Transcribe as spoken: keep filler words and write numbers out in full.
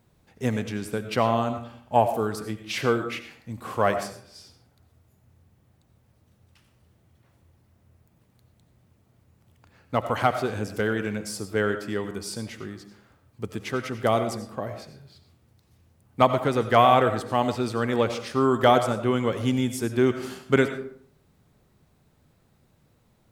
images that John offers a church in crisis. Now, perhaps it has varied in its severity over the centuries, but the church of God is in crisis. Not because of God or his promises or any less true, or God's not doing what he needs to do, but it's